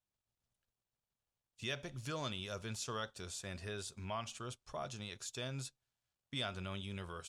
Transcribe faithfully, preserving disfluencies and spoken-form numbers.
The epic villainy of Insurrectus and his monstrous progeny extends beyond the known universe.